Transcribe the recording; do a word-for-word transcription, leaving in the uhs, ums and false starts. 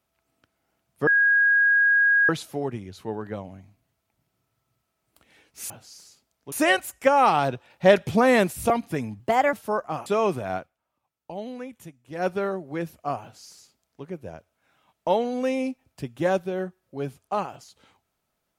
Verse forty is where we're going. Since God had planned something better for us, so that only together with us, look at that, only together with us